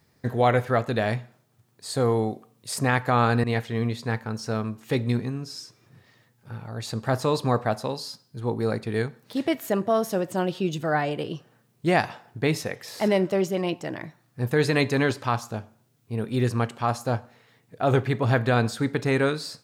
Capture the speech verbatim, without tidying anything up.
Drink water throughout the day. So snack on, in the afternoon, you snack on some Fig Newtons uh, or some pretzels. More pretzels is what we like to do. Keep it simple so it's not a huge variety. Yeah, basics. And then Thursday night dinner. And Thursday night dinner is pasta. You know, eat as much pasta. Other people have done sweet potatoes.